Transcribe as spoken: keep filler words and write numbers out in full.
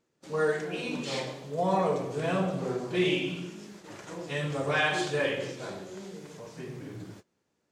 where each one of them will be in the last days.